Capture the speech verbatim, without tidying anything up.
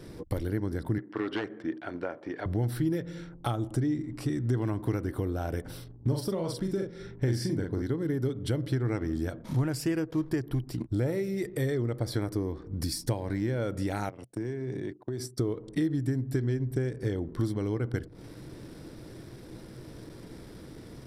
Parleremo di alcuni progetti andati a buon fine, altri che devono ancora decollare. Nostro ospite è il sindaco di Roveredo, Giampiero Raveglia. Buonasera a tutte e a tutti. Lei è un appassionato di storia, di arte, e questo evidentemente è un plusvalore per